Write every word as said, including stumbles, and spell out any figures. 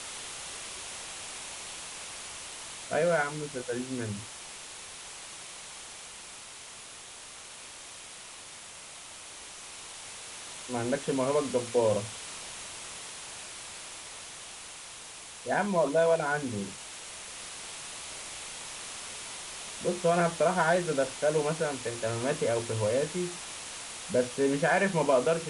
ايوه يا عم، مش هتريد منه. ما عندكش الموهبه الجباره. يا عم والله ولا عندي. بص، هو انا بصراحه عايز ادخله مثلا في اهتماماتي او في هواياتي، بس مش عارف، ما بقدرش